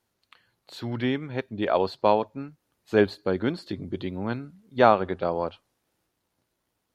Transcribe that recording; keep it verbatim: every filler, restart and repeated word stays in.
Zudem hätten die Ausbauten, selbst bei günstigen Bedingungen, Jahre gedauert.